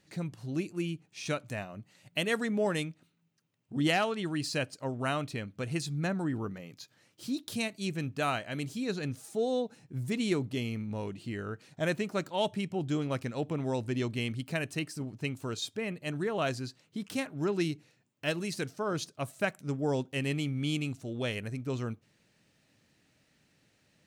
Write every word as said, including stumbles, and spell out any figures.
completely shut down. And every morning, reality resets around him, but his memory remains. He can't even die. I mean, he is in full video game mode here. And I think like all people doing like an open world video game, he kind of takes the thing for a spin and realizes he can't really, at least at first, affect the world in any meaningful way. And I think those are